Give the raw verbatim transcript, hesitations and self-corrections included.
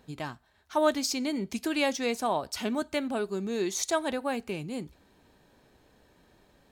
하워드 씨는 빅토리아주에서 잘못된 벌금을 수정하려고 할 때에는